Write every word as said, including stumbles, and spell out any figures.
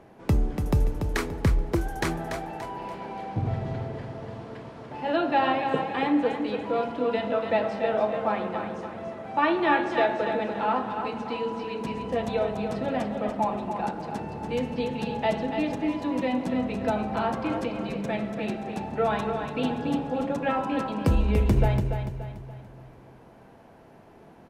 Hello guys, I am Jasdeep, student of Bachelor of Fine Arts. Fine Arts refers to an art which deals with the study of visual and performing art. This degree educates the student to become artists in different fields: drawing, painting, photography, interior design.